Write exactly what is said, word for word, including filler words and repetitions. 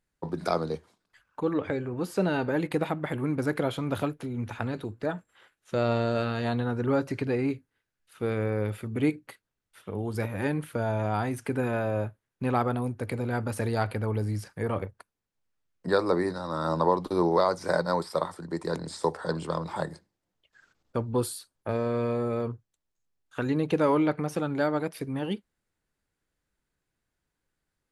طب انت عامل ايه؟ كله حلو. بص انا بقالي كده حبه حلوين بذاكر عشان دخلت الامتحانات وبتاع. ف يعني انا دلوقتي كده ايه، في في بريك، ف- وزهقان، فعايز كده نلعب انا وانت كده لعبه سريعه كده ولذيذه. ايه رايك؟ يلا بينا. انا انا برضو قاعد زهقان قوي الصراحه في البيت، يعني الصبح مش بعمل حاجه. طب بص أه... خليني كده اقول لك مثلا لعبه جت في دماغي.